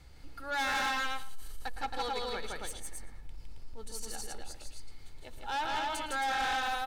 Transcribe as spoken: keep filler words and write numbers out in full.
graph a couple of equations. We'll just do that first. If I want to graph